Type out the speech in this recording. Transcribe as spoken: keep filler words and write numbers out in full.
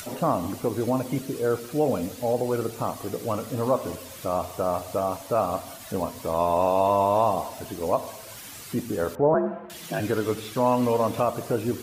tongue because we want to keep the air flowing all the way to the top. We don't want it interrupted. Da, da, da, da. We want da as you go up. Keep the air flowing and get a good strong note on top because you've